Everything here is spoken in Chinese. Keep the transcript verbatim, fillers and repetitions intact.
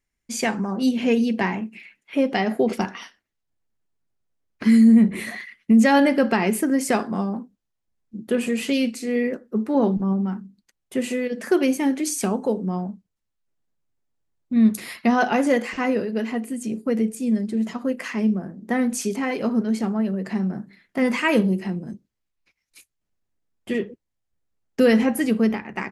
小毛一黑一白，黑白护法。你知道那个白色的小猫，就是是一只呃布偶猫嘛，就是特别像一只小狗猫。嗯，然后而且它有一个它自己会的技能，就是它会开门。但是其他有很多小猫也会开门，但是它也会开门，就是对它自己会打打